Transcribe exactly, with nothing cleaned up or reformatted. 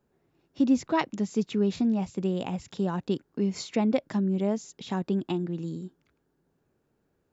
he described the situation yesterday as chaotic with stranded commuters shouting angrily